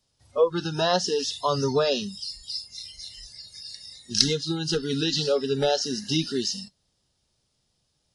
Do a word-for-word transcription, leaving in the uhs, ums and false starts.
over the masses on the wane? Is the influence of religion over the masses decreasing?